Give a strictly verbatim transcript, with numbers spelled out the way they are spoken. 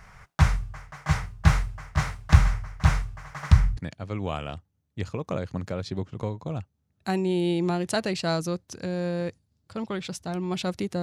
אבל וואלה, יחלוק עלייך מנכ"ל השיווק של קוקה קולה. אני מעריצה את האישה הזאת. קודם כל, יש הסטייל, ממש אהבתי את